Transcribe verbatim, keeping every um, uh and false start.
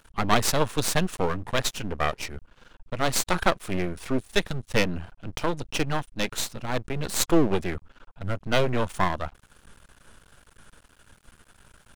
I myself was sent for and questioned about you, but I stuck up for you through thick and thin, and told the tchinovniks that I had been at school with you, and had known your father.